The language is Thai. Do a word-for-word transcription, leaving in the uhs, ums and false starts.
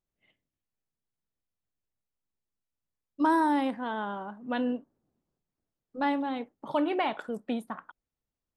ไม่ค่ะมันไม่ไม่คนที่แบกคือปีสาม